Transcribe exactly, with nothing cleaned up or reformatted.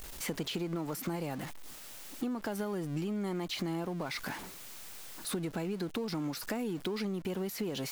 от очередного снаряда. Им оказалась длинная ночная рубашка. Судя по виду, тоже мужская и тоже не первой свежести.